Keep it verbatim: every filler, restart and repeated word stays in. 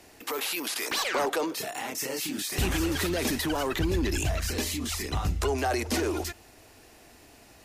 For Houston, welcome to Access Houston. Keeping you connected to our community. Access Houston on Boom ninety-two.